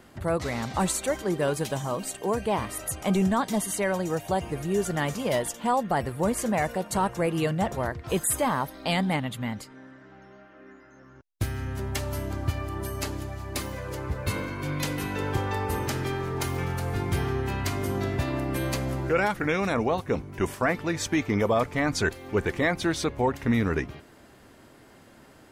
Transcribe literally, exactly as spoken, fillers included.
program are strictly those of the host or guests and do not necessarily reflect the views and ideas held by the Voice America Talk Radio Network, its staff, and management. Good afternoon and welcome to Frankly Speaking About Cancer with the Cancer Support Community.